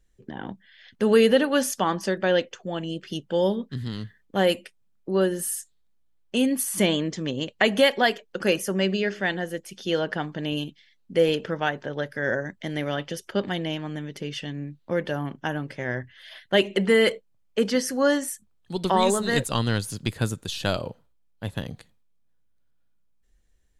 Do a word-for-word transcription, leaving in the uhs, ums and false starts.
now. The way that it was sponsored by like twenty people, mm-hmm. like was insane to me. I get like, okay, so maybe your friend has a tequila company, they provide the liquor, and they were like, just put my name on the invitation or don't. I don't care. Like the, it just was. Well, the all reason of it, it's on there is because of the show, I think.